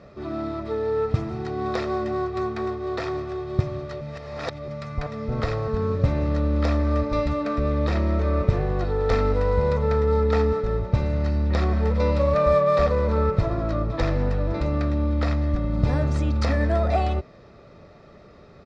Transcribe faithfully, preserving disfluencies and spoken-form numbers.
Love's eternal